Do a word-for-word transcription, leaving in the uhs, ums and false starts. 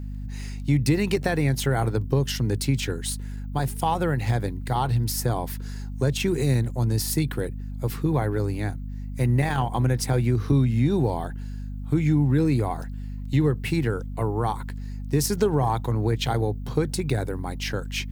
You didn't get that answer out of the books from the teachers. My Father in heaven, God himself, let you in on this secret of who I really am. And now I'm going to tell you who you are, who you really are. You are Peter, a rock. This is the rock on which I will put together my church.